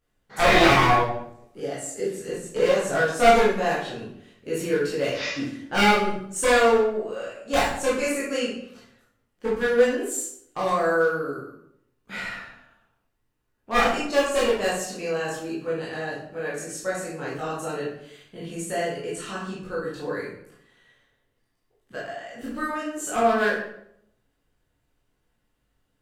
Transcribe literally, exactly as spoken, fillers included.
Hello. Yes, it's, it's, yes, our Southern faction is here today. Um, so, uh, yeah, so basically, the Bruins are, well, I think Jeff said it best to me last week when, uh, when I was expressing my thoughts on it, and he said, it's hockey purgatory. The, the Bruins are